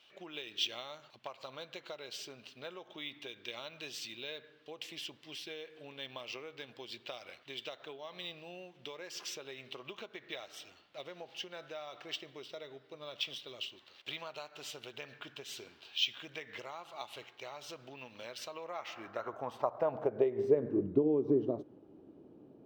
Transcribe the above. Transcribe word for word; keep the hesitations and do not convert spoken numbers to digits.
Cu legea, apartamente care sunt nelocuite de ani de zile pot fi supuse unei majorări de impozitare. Deci dacă oamenii nu doresc să le introducă pe piață, avem opțiunea de a crește impozitarea cu până la cinci sute la sută. Prima dată să vedem câte sunt și cât de grav afectează bunul mers al orașului. Dacă constatăm că, de exemplu, douăzeci la sută